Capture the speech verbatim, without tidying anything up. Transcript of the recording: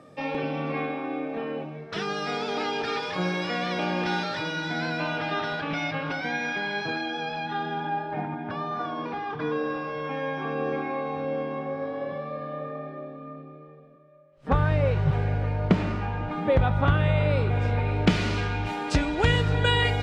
Fight, baby, fight.